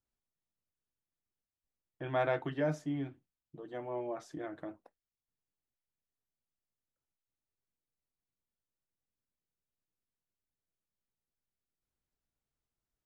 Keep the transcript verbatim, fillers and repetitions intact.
El maracuyá sí, lo llamo así acá.